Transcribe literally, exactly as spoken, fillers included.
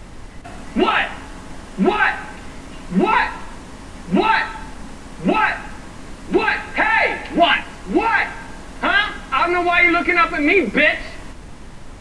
What? What? What? What? What? What? Hey! What? What? Huh? I don't know why you're looking up at me, bitch!